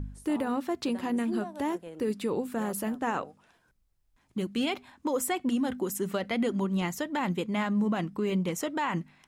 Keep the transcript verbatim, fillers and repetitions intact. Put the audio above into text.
từ đó phát triển khả năng hợp tác, tự chủ và sáng tạo. Được biết, bộ sách Bí mật của sự vật đã được một nhà xuất bản Việt Nam mua bản quyền để xuất bản.